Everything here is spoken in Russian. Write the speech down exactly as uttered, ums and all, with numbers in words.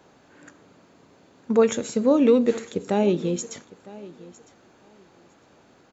больше всего любит в китае есть